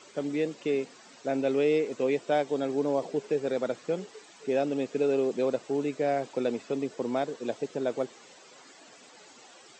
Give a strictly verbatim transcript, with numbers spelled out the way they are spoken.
también que la Andalue todavía está con algunos ajustes de reparación, quedando el Ministerio de, de Obras Públicas con la misión de informar en la fecha en la cual